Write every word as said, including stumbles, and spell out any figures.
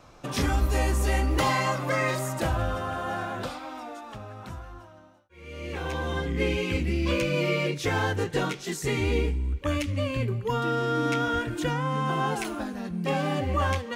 Truth is in every star. We all need each other, don't you see? We need one just and one.